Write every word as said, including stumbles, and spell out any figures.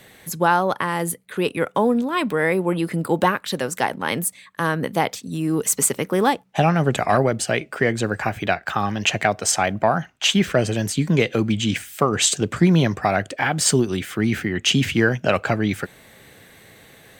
as well as create your own library where you can go back to those guidelines um, that you specifically like. Head on over to our website, Korea Observer Coffee dot com, and check out the sidebar. Chief residents, you can get O B G First, the premium product, absolutely free for your Chief year. That'll cover you for